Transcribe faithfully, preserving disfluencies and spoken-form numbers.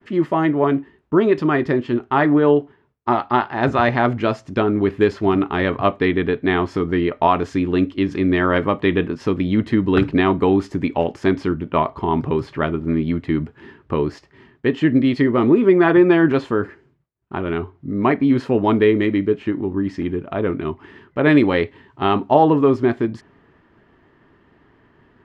if you find one, bring it to my attention. I will, uh, uh, as I have just done with this one, I have updated it now so the Odysee link is in there. I've updated it so the YouTube link now goes to the alt censored dot com post rather than the YouTube post. BitChute and DTube, I'm leaving that in there just for, I don't know, might be useful one day. Maybe BitChute will reseed it. I don't know. But anyway, um, all of those methods